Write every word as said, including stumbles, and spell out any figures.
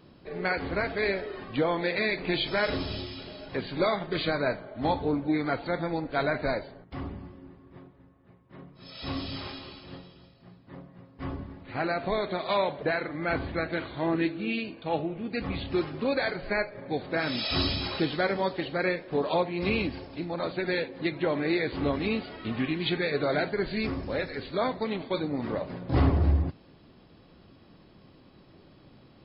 مصرف جامعه کشور اصلاح بشود. ما الگوی مصرفمون غلط است. تلفات آب در مصرف خانگی تا حدود بیست و دو درصد گفتن. کشور ما کشور پرآبی نیست. این مناسب یک جامعه اسلامی است. اینجوری میشه به عدالت رسید. باید اصلاح کنیم خودمون را.